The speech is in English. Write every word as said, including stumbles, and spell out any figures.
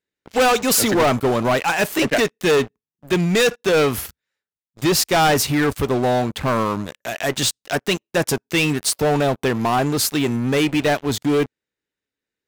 Well, you'll see where I'm going, right? I think okay. that the the myth of this guy's here for the long term, I, I just I think that's a thing that's thrown out there mindlessly, and maybe that was good.